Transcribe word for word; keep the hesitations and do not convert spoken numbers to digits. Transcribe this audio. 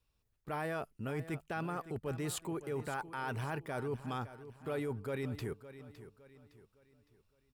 प्राय नैतिकतामा उपदेशको एउटा आधारका रूपमा प्रयोग गरिन्थ्यो।